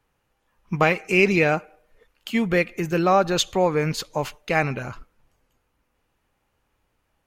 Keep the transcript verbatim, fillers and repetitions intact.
By area, Quebec is the largest province of Canada.